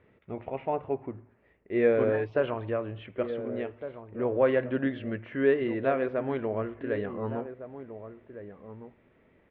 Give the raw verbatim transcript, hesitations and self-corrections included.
Donc franchement trop cool. Et euh, ça j'en garde une super et souvenir. Euh, ça, le Royal Deluxe me tuait et là récemment ils l'ont rajouté là il y a un an.